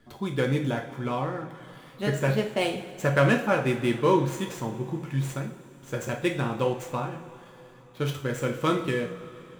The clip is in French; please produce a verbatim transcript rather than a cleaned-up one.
Trop y donner de la couleur. Je, ça, j'essaye. Ça permet de faire des débats aussi qui sont beaucoup plus sains. Ça s'applique dans d'autres sphères. Ça, je trouvais ça le fun que